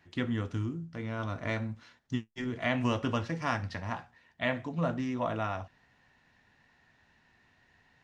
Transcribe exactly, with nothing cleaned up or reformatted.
kiêm nhiều thứ, thành ra là em như, như em vừa tư vấn khách hàng chẳng hạn, em cũng là đi gọi là